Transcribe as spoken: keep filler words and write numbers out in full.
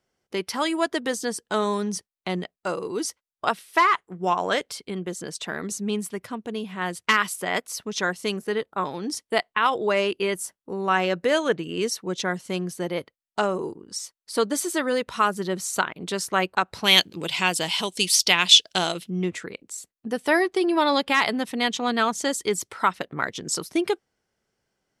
They tell you what the business owns and owes. A fat wallet, in business terms, means the company has assets, which are things that it owns, that outweigh its liabilities, which are things that it owes. So this is a really positive sign, just like a plant would has a healthy stash of nutrients. The third thing you want to look at in the financial analysis is profit margin. So think of